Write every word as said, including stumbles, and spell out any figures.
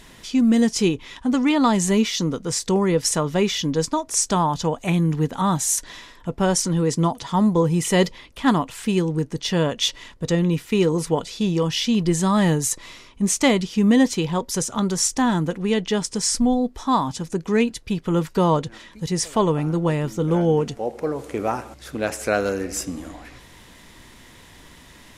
Humility and the realization that the story of salvation does not start or end with us. A person who is not humble, he said, cannot feel with the church, but only feels what he or she desires. Instead, humility helps us understand that we are just a small part of the great people of God that is following the way of the Lord.